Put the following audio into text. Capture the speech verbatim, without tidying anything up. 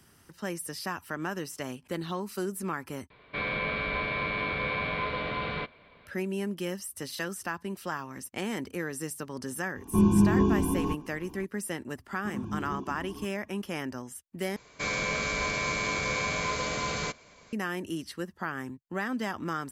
place to shop for Mother's Day than Whole Foods Market. Premium gifts to show-stopping flowers and irresistible desserts. Start by saving thirty-three percent with Prime on all body care and candles. Then nine each with Prime. Round out Mom's